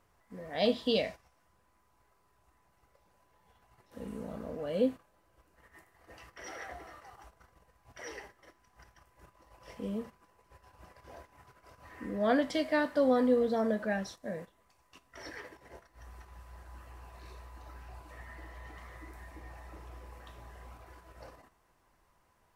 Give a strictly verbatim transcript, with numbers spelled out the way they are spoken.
right here. So you want to wait. See? You want to take out the one who was on the grass first.